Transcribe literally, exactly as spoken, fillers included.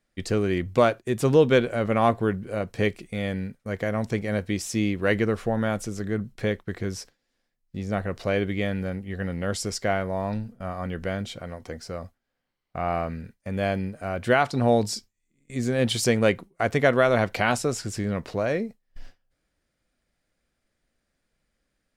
utility, but it's a little bit of an awkward uh, pick in, like, I don't think N F B C regular formats is a good pick because he's not going to play to begin. Then you're going to nurse this guy along uh, on your bench. I don't think so. Um, and then uh, draft and holds, he's an interesting, like, I think I'd rather have Casas because he's going to play.